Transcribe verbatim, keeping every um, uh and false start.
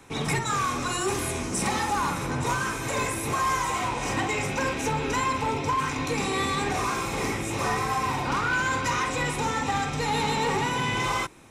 Come on, boots, step up, walk this way. And these boots are meant for walking. Walk this way. Oh, that's just what the thing.